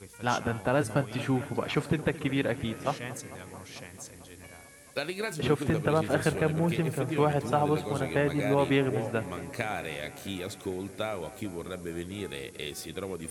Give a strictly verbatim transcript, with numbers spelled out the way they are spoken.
لا ده انت لازم تشوفه بقى. شفت انت الكبير اكيد صح؟ شفت انت بقى في اخر كام موسم كان في واحد صاحبه اسمه نفادي اللي هو بيغمز ده.